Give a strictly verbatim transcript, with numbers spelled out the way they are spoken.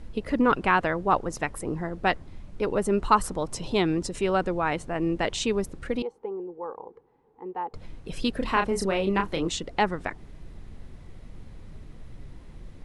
He could not gather what was vexing her, but it was impossible to him to feel otherwise than that she was the prettiest thing in the world, and that if he could have his way, nothing should ever vex her.